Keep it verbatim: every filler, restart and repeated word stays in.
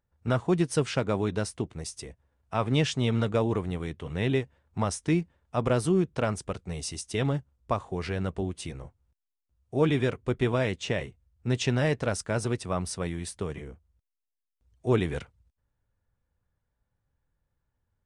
находится в шаговой доступности, а внешние многоуровневые туннели, мосты образуют транспортные системы, похожие на паутину. Оливер, попивая чай, начинает рассказывать вам свою историю. Оливер.